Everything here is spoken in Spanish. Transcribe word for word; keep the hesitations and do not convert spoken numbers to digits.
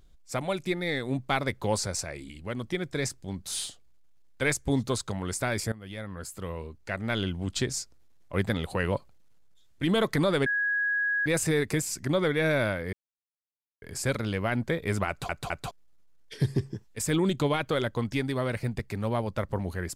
Samuel tiene un par de cosas ahí. Bueno, tiene tres puntos. Tres puntos, como le estaba diciendo ayer a nuestro carnal el Buches, ahorita en el juego. Primero, que no debería ser, que es, que no debería eh, ser relevante, es vato. vato, vato. Es el único vato de la contienda y va a haber gente que no va a votar por mujeres.